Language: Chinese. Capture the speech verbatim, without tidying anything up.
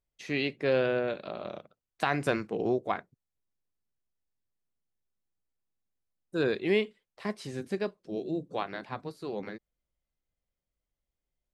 去一个呃战争博物馆。是因为它其实这个博物馆呢，它不是我们